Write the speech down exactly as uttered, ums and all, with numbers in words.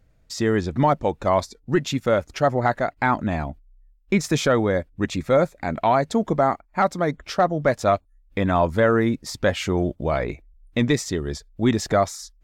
series of my podcast, Richie Firth Travel Hacker, out now. It's the show where Richie Firth and I talk about how to make travel better in our very special way. In this series, we discuss